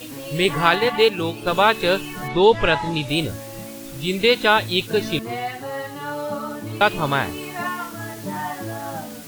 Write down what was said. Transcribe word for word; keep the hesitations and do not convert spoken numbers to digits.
मेघालय दे लोकसभा च दो प्रतिनिधि न, जिंदे चा इक शिमला थमां ऐ।